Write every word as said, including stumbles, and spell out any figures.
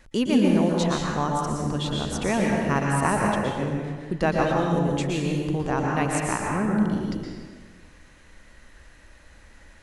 Even the old chap lost in the bush in Australia had a savage with him who dug a hole in a tree and pulled out a nice fat worm to eat.